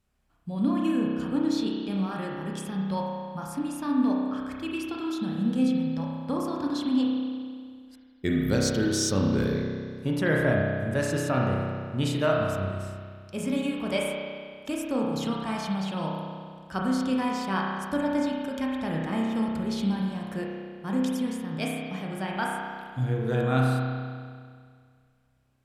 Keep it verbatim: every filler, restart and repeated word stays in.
物言う株主でもある丸木さんと真澄さんのアクティビスト同士のエンゲージメント、どうぞお楽しみに。 Investor Sunday インター エフエム Investor Sunday 西田真澄です。江連優子です。ゲストをご紹介しましょう。株式会社ストラテジックキャピタル代表取締役丸木剛さんです。おはようございます。おはようございます。